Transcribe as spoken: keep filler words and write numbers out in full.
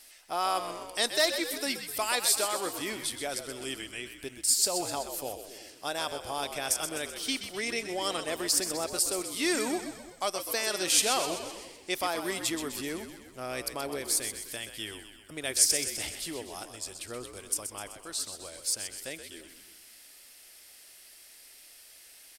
Um, and thank you for the five-star reviews you guys have been leaving. They've been so helpful on Apple Podcasts. I'm going to keep reading one on every single episode. You are the fan of the show. If I read your review, uh, it's my way of saying thank you. I mean, I say thank you a lot in these intros, but it's like my personal way of saying thank you.